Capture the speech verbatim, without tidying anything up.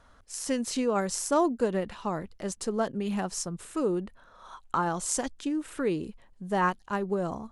Since you are so good at heart as to let me have some food, I'll set you free, that I will."